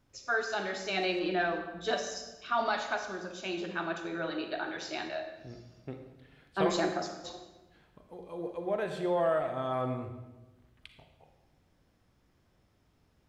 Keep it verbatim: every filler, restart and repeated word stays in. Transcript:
First, understanding, you know, just how much customers have changed and how much we really need to understand it. Mm-hmm. So understand customers. What is your um,